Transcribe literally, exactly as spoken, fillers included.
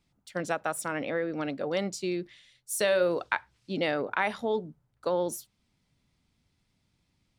turns out that's not an area we want to go into. So, you know, I hold goals